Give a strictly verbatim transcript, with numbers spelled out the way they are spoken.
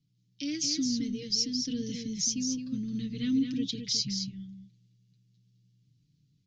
Es un mediocentro defensivo con una gran proyección.